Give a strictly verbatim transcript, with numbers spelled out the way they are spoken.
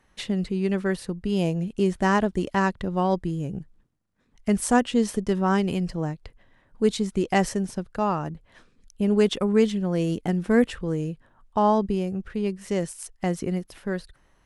to universal being is that of the act of all being. And such is the divine intellect, which is the essence of God, in which originally and virtually all being pre-exists as in its first